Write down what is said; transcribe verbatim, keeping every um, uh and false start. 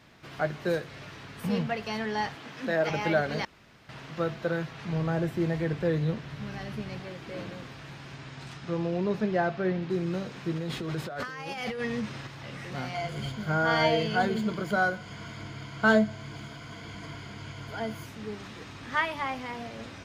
അടുത്ത സീൻ പഠിക്കാനുള്ള തയ്യാറെടുപ്പിലാണ്. ഇപ്പൊ എത്ര മൂന്നാല് സീനൊക്കെ എടുത്തു കഴിഞ്ഞു. മൂന്നാല് സീനൊക്കെ എടുത്തു കഴിഞ്ഞു. ഇപ്പൊ മൂന്ന് ദിവസം ഗ്യാപ്പ് കഴിഞ്ഞിട്ട് ഇന്ന് പിന്നെ ഷൂട്ട് സ്റ്റാർട്ട് ചെയ്തു. Hi Arun. Hi hi Vishnuprasad. Hi hi hi hi